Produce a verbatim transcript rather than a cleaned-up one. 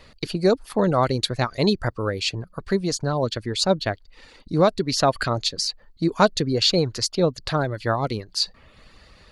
If you go before an audience without any preparation or previous knowledge of your subject, you ought to be self-conscious. You ought to be ashamed to steal the time of your audience.